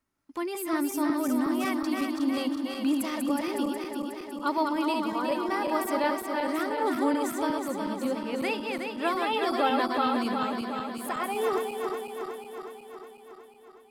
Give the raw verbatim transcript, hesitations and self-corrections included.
पनि स्यामसङको नयाँ टिभी किन्ने विचार गरेँ नि। अब मैले घरैमा बसेर राम्रो गुणस्तरको भिडियो हेर्दै रमाइलो गर्न पाउने भएँ। साह्रै